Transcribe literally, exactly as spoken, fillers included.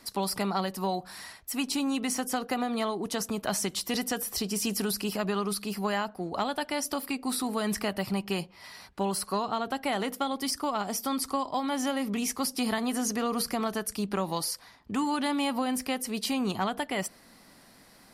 s Polskem a Litvou. Cvičení by se celkem mělo účastnit asi čtyřicet tři tisíc ruských a běloruských vojáků, ale také stovky kusů vojenské techniky. Polsko, ale také Litva, Lotyšsko a Estonsko omezili v blízkosti hranic s Běloruskem letecký provoz. Důvodem je vojenské cvičení, ale také